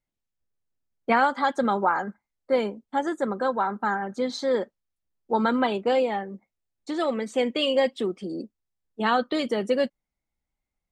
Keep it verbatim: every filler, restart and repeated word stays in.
然后他怎么玩？对，他是怎么个玩法呢？就是我们每个人，就是我们先定一个主题，然后对着这个